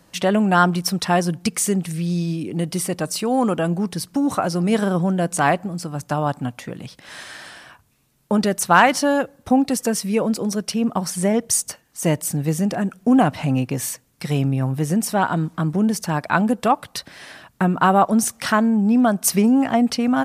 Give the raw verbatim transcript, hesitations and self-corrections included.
Stellungnahmen, die zum Teil so dick sind wie eine Dissertation oder ein gutes Buch, also mehrere hundert Seiten und sowas dauert natürlich. Und der zweite Punkt ist, dass wir uns unsere Themen auch selbst setzen. Wir sind ein unabhängiges Gremium. Wir sind zwar am, am Bundestag angedockt, ähm, aber uns kann niemand zwingen, ein Thema